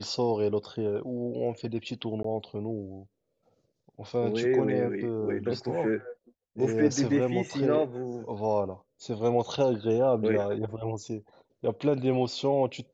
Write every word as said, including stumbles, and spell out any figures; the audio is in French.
il sort et l'autre, il- où on fait des petits tournois entre nous. Enfin, tu Oui, connais oui, un oui, peu oui. Donc vous l'histoire. faites, Et vous euh, faites des c'est vraiment défis, sinon très, vous... voilà, c'est vraiment très agréable. Il y Oui. a, il y a vraiment, c'est, il y a plein d'émotions. Tu